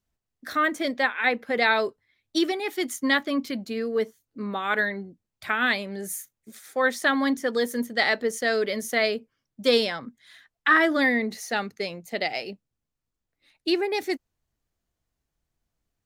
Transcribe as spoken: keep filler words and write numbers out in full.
content that I put out, even if it's nothing to do with modern times, for someone to listen to the episode and say, damn, I learned something today. Even if it's